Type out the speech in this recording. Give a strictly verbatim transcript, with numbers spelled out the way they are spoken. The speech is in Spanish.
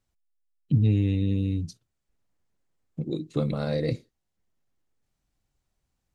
Mm, uy, fue madre.